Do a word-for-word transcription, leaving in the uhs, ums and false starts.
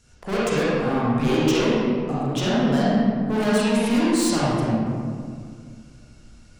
Portrait on page of a gentleman who has refused something.